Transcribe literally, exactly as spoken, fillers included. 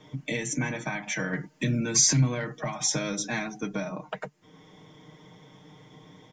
is manufactured in the similar process as the bell.